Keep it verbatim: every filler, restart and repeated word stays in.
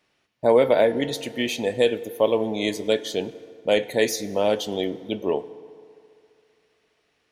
However, a redistribution ahead of the following year's election made Casey marginally Liberal.